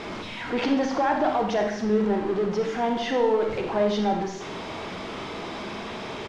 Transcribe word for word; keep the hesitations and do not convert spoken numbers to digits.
We can describe the object's movement with a differential equation of the